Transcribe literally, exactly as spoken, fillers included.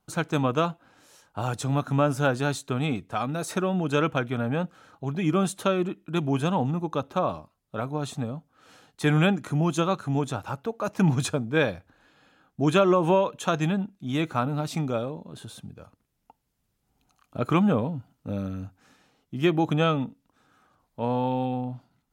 살 때마다 아 정말 그만 사야지 하시더니 다음날 새로운 모자를 발견하면 우리도 이런 스타일의 모자는 없는 것 같아 라고 하시네요. 제 눈엔 그 모자가 그 모자 다 똑같은 모자인데 모자 러버 차디는 이해 가능하신가요? 하셨습니다. 아 그럼요. 에, 이게 뭐 그냥 어